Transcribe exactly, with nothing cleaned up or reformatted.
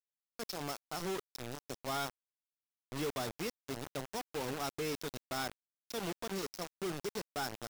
Trang mạng xã hội trong những tuần qua, nhiều bài viết về những đóng góp của ông Abe cho Nhật Bản trong mối quan hệ song phương với Nhật Bản và